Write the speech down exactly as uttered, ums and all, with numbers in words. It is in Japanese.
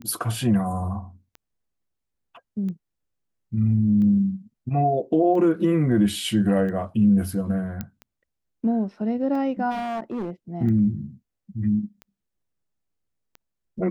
難しいな。うん。うーん。もう、オールイングリッシュぐらいがいいんですよね。もうそれぐらいがいいですね。うん。うん。